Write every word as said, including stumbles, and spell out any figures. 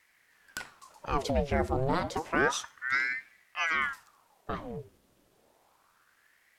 I have to be careful not to press the other button.